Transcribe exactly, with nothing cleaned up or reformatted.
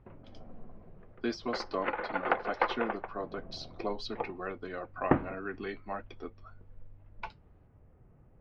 This was done to manufacture the products closer to where they are primarily marketed.